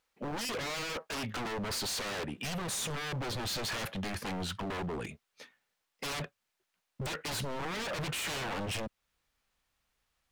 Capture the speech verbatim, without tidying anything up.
We are a global society. Even small businesses have to do things globally. And there is more of a challenge in